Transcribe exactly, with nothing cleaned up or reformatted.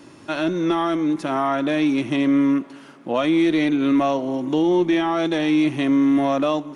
أنعمت عليهم غير المغضوب عليهم ولا